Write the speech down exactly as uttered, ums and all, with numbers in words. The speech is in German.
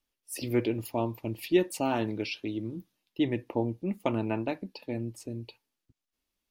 Sie wird in Form von vier Zahlen geschrieben, die mit Punkten voneinander getrennt sind.